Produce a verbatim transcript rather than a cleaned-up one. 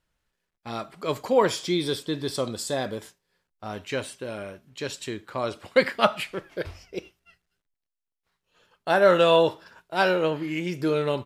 Uh, of course, Jesus did this on the Sabbath, uh, just uh, just to cause more controversy. I don't know. I don't know if he's doing it on